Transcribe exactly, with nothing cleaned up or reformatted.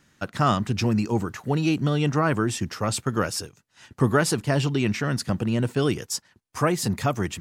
dot com to join the over twenty-eight million drivers who trust Progressive. Progressive Casualty Insurance Company and Affiliates. Price and coverage